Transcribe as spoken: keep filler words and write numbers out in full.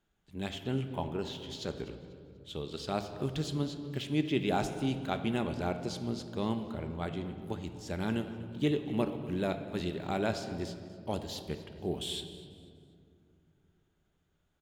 National کانگریسٕچ صدر، سۄ ٲس زٕ ساس أٹھس منٛز کشمیرچہِ ریاستی کابینہ وزارتس منٛز کٲم کرن واجیٚنۍ وٲحد زنانہٕ ییٚلہِ عمر عبداللہ وزیر اعلیٰ سٕنٛدِس عہدس پٮ۪ٹھ اوس۔